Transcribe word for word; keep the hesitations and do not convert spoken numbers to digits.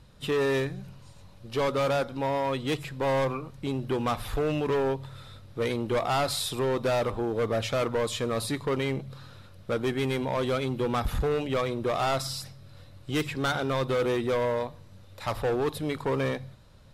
که جا دارد ما یک بار این دو مفهوم رو و این دو اصل رو در حقوق بشر بازشناسی کنیم و ببینیم آیا این دو مفهوم یا این دو اصل یک معنا داره یا تفاوت میکنه